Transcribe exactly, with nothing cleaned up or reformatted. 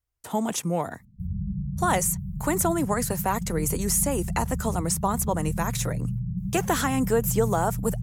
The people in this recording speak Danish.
so much more. Plus, Quince only works with factories that use safe, ethical, and responsible manufacturing. Get the high-end goods you'll love without